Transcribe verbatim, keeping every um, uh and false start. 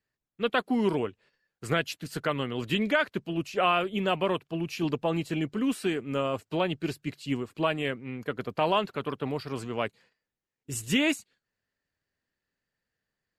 на такую роль. Значит, ты сэкономил в деньгах, ты получ... а, и наоборот получил дополнительные плюсы а, в плане перспективы, в плане, как это, талант, который ты можешь развивать. Здесь